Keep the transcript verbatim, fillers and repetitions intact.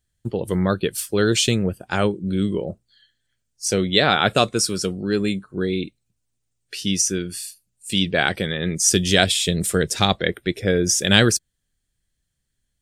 of a market flourishing without Google. So yeah, I thought this was a really great piece of feedback and, and suggestion for a topic because, and I respect